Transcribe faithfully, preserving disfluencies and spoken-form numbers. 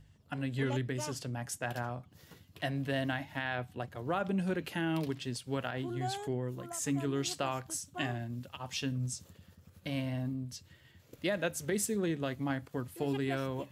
on a yearly basis to max that out. And then I have like a Robinhood account, which is what I use for like singular stocks and options. And yeah, that's basically like my portfolio.